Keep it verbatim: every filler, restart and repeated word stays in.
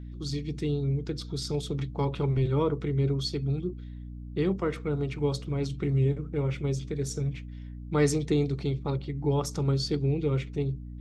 Inclusive, tem muita discussão sobre qual que é o melhor, o primeiro ou o segundo. Eu, particularmente, gosto mais do primeiro, eu acho mais interessante. Mas entendo quem fala que gosta mais do segundo, eu acho que tem